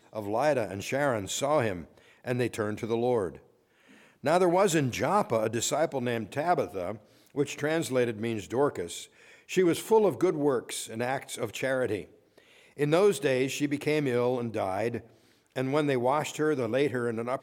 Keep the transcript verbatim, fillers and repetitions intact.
of Lydda and Sharon saw him, and they turned to the Lord. Now there was in Joppa a disciple named Tabitha, which translated means Dorcas. She was full of good works and acts of charity. In those days she became ill and died, and when they washed her, they laid her in an upper